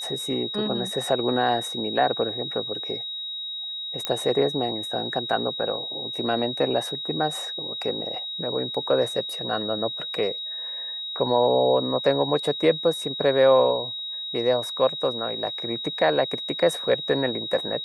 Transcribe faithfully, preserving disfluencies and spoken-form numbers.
sé si tú Ujú. conoces alguna similar, por ejemplo, porque estas series me han estado encantando, pero últimamente las últimas como que me, me voy un poco decepcionando, ¿no? Porque como no tengo mucho tiempo, siempre veo videos cortos, ¿no? Y la crítica, la crítica es fuerte en el internet.